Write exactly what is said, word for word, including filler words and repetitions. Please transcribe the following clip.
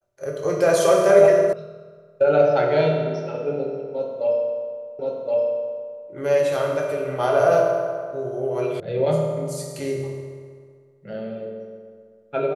انت السؤال تاني ثلاث كده. ثلاث حاجات بنستخدمهم في المطبخ. مطبخ. ماشي، عندك المعلقة ايوه. والسكين. آه، حلة